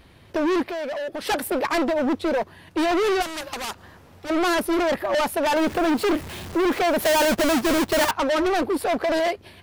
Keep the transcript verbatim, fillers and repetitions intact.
wiilkayga oo shakhsi gacanta ugu jiro iyo wiil la madaba ilmahaas yareerka waa sagaal iyo toban jir wiilkayga sagaal iyo toban jir jira agooniman ku soo kariyay